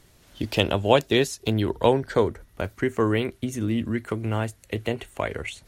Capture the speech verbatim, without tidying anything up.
You can avoid this in your own code by preferring easily recognized identifiers.